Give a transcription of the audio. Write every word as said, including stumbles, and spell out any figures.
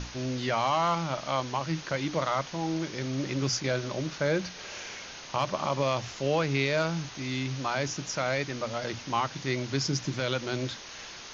Ja, äh, mache ich K I-Beratung im industriellen Umfeld, habe aber vorher die meiste Zeit im Bereich Marketing, Business Development